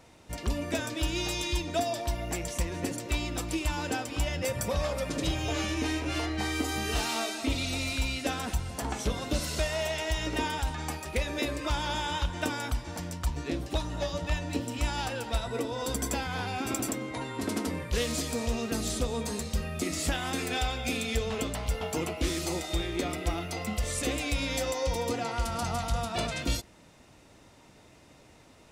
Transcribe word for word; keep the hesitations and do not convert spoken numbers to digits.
Un camino es el destino que ahora viene por mí. La vida son dos penas que me matan, del fondo de mi alma brota. Tres corazones que sangran y lloran, porque no puede amar, se llora.